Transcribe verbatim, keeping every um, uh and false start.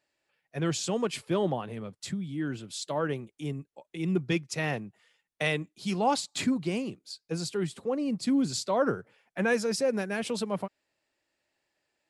And there's so much film on him of two years of starting in, in the Big Ten. And he lost two games as a starter. He's twenty and two as a starter. And as I said, in that national semifinal,